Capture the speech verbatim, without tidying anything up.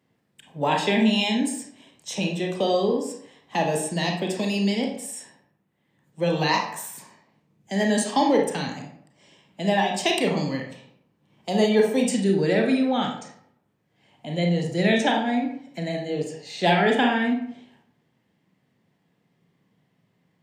Wash your hands, change your clothes, have a snack for twenty minutes, relax, and then there's homework time. And then I check your homework. And then you're free to do whatever you want. And then there's dinner time, and then there's shower time.